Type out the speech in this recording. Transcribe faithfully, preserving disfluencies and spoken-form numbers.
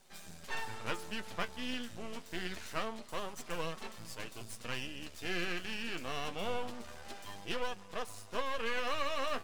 Разбив факель, бутыль шампанского, сойдут строители на мол. И вот просторы